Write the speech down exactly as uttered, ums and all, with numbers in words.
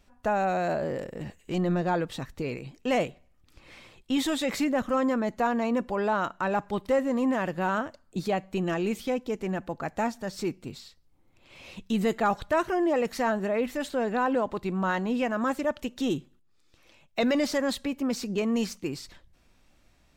τα... είναι μεγάλο ψαχτήρι. Λέει, ίσως εξήντα χρόνια μετά να είναι πολλά, αλλά ποτέ δεν είναι αργά για την αλήθεια και την αποκατάστασή της. Η δεκαοκτάχρονη Αλεξάνδρα ήρθε στο Εγάλεο από τη Μάνη για να μάθει ραπτική. Έμενε σε ένα σπίτι με συγγενείς της.